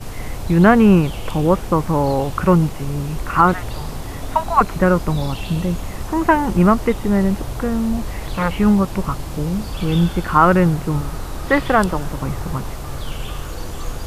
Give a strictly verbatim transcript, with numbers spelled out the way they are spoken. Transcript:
유난히 더웠어서 그런지 가을을 좀 손꼽아 기다렸던 것 같은데 항상 이맘때쯤에는 조금 아쉬운 것도 같고 왠지 가을은 좀 쓸쓸한 정서가 있어가지고